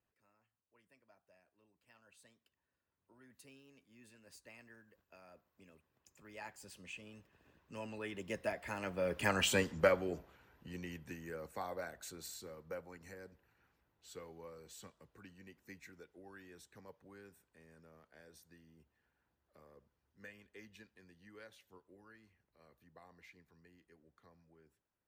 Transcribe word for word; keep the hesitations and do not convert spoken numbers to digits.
Okay. What do you think about that little countersink routine using the standard, uh, you know, three-axis machine? Normally, to get that kind of a countersink bevel, you need the uh, five-axis uh, beveling head. So, uh, some, a pretty unique feature that Ori has come up with, and uh, as the uh, main agent in the U S for Ori, uh, if you buy a machine from me, it will come with